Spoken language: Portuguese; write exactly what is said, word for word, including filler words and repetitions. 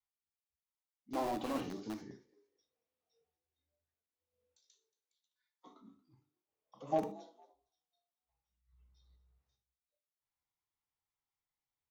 Não, não, tô no Rio, tô no Rio. Vol-